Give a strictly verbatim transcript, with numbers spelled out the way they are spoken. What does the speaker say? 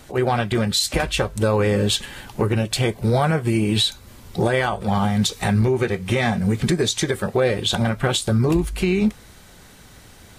What we want to do in SketchUp, though, is we're going to take one of these layout lines and move it again. We can do this two different ways. I'm going to press the Move key,